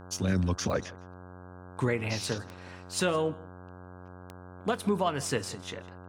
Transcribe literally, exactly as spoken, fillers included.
Slam looks like. Great answer. So let's move on to citizenship.